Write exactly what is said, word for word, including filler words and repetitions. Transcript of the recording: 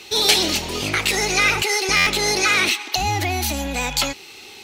I could lie, could lie, could lie. Everything that you